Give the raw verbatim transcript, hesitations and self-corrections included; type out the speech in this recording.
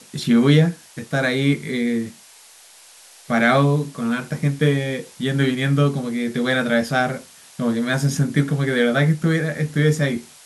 Shibuya, estar ahí eh, parado con harta gente yendo y viniendo, como que te pueden atravesar, como que me hacen sentir como que de verdad que estuviera, estuviese ahí.